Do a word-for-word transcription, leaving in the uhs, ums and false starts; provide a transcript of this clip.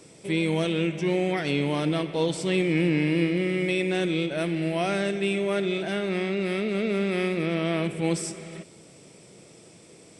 والجوع ونقص من الأموال والأنفس